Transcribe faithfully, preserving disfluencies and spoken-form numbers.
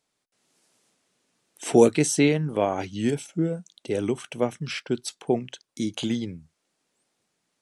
Vorgesehen war hierfür der Luftwaffenstützpunkt Eglin.